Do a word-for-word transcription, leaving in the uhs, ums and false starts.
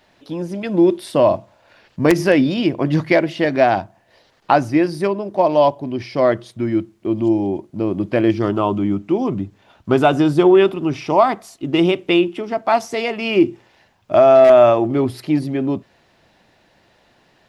quinze minutos só. Mas aí, onde eu quero chegar? Às vezes eu não coloco no Shorts do Yu- no, no, no telejornal do YouTube, mas às vezes eu entro no Shorts e de repente eu já passei ali ah, os meus quinze minutos.